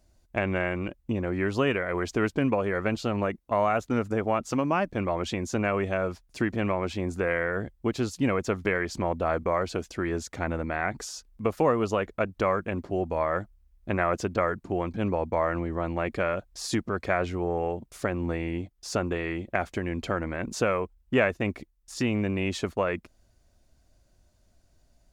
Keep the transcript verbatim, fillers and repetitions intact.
And then, you know, years later, I wish there was pinball here. Eventually, I'm like, I'll ask them if they want some of my pinball machines. So now we have three pinball machines there, which is, you know, it's a very small dive bar. So three is kind of the max. Before it was like a dart and pool bar. And now it's a dart, pool, and pinball bar. And we run like a super casual, friendly Sunday afternoon tournament. So yeah, I think seeing the niche of like,